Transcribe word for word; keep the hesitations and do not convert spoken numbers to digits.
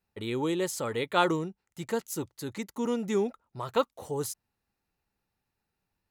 गाडयेवयले सडे काडून तिका चकचकीत करून दिवंक म्हाका खोस